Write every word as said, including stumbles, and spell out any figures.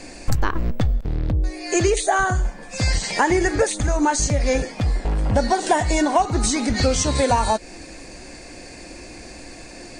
إليسا راني لبست له ما شيري، دبرت له ان غوب تجي قدو. شوفي لا غوب